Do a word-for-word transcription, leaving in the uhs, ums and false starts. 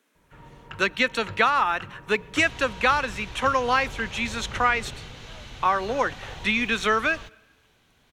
The gift of God, the gift of God is eternal life through Jesus Christ our Lord. Do you deserve it?